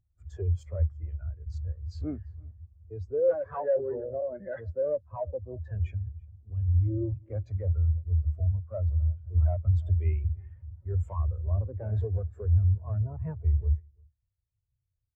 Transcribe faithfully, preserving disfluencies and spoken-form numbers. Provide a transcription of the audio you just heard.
to strike the United States. Mm. Is there a palpable, is there a palpable tension when you get together with the former president, who happens to be your father? A lot of the guys who work for him are not happy with